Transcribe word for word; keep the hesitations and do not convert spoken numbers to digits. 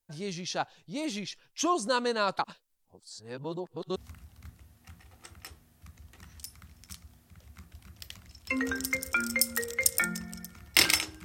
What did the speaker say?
Ježiša. Ježiš, čo znamená to?